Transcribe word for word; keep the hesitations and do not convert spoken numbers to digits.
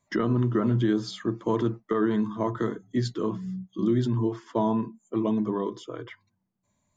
German grenadiers reported burying Hawker east of Luisenhof Farm along the roadside.